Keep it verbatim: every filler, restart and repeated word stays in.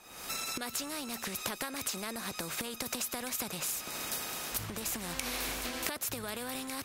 間違いなく高町菜の葉とフェイト・テスタロッサです。ですがかつて我々が会っ